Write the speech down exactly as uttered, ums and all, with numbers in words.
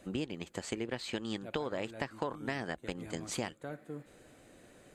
también en esta celebración y en toda esta jornada penitencial.